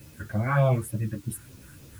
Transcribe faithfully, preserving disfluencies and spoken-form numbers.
Kakak setenta por cento.